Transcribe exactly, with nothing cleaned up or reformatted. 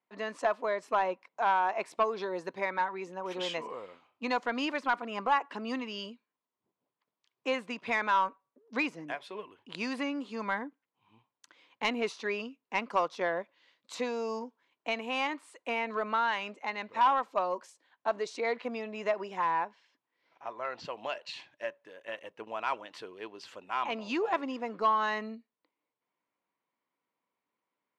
I've done stuff where it's like uh, exposure is the paramount reason that we're for doing sure. this. You know, for me, for Smart, Funny, and Black, community is the paramount reason. Absolutely. Using humor mm-hmm. and history and culture to enhance and remind and empower right. folks of the shared community that we have. I learned so much at the at, at the one I went to. It was phenomenal. And you haven't even gone